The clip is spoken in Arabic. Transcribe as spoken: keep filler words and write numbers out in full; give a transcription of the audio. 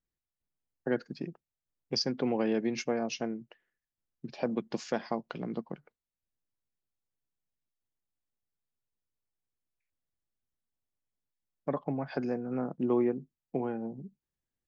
حاجات كتير. بس انتوا مغيبين شوية عشان بتحبوا التفاحة والكلام ده كله. رقم واحد لأن أنا لويال،